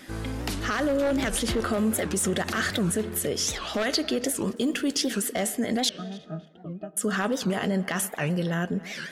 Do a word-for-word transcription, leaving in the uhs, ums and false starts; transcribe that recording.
Hallo und herzlich willkommen zur Episode achtundsiebzig. Heute geht es um intuitives Essen in der Schwangerschaft und dazu habe ich mir einen Gast eingeladen.